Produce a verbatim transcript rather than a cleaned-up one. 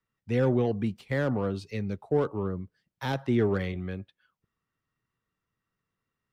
there will be cameras in the courtroom at the arraignment